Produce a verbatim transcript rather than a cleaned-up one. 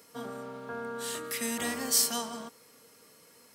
그래서